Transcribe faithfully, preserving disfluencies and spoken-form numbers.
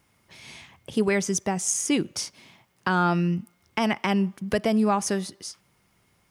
He wears his best suit. Um, and, and, but then you also